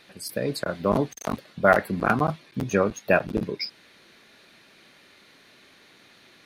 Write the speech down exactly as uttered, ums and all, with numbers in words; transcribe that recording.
The states are Donald Trump, Barack Obama, and George W. Bush.